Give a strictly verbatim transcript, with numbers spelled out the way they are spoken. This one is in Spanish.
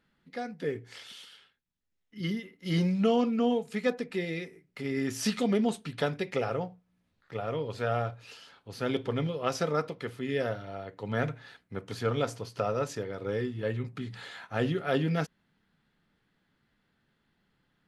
picante. Y, y no, no, fíjate que, que sí comemos picante, claro, claro, o sea, o sea, le ponemos, hace rato que fui a comer, me pusieron las tostadas y agarré y hay un, pi- hay, hay unas